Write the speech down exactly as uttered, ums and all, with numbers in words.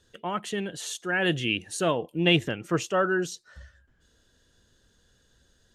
auction strategy. So, Nathan, for starters,